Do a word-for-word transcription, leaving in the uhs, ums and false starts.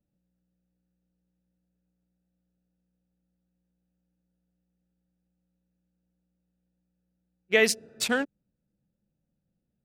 You guys turn